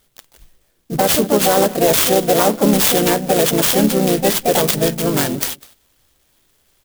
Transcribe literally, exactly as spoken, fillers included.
Va suposar la creació de l'Alt Comissionat de les Nacions Unides per als Drets Humans.